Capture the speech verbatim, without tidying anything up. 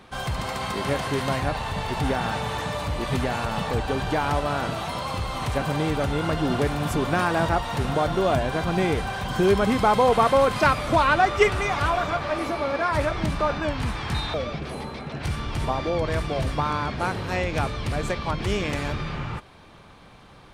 แค่คืนไปครับวิทยาวิทยาเปิดยาวๆมาแจ็คคอนนี่ตอนนี้มาอยู่เป็นศูนย์หน้าแล้วครับถึงบอลด้วยแจ็คคอนนี่คืนมาที่บาโบบาโบจับขวาแล้วยิงนี่เอาแล้วครับตีเสมอได้ครับหนึ่งต่อหนึ่งบาโบเนี่ยมงมาตั้งให้กับไนเซคคอนนี่ครับ